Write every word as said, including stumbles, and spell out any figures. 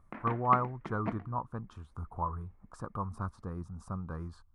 For a while, Joe did not venture to the quarry, except on Saturdays and Sundays.